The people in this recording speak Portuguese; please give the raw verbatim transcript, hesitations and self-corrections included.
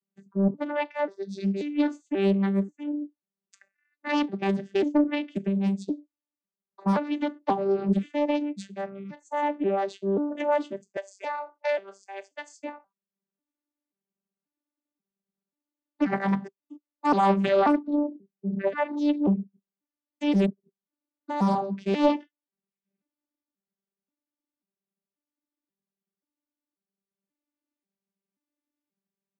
Na casa de mim eu sei, mas assim, na época é difícil ver que tem gente com uma vida tão diferente da minha, sabe? Eu acho, eu acho especial, é, você é especial. Olá, meu amigo, meu amigo, ele não o quê?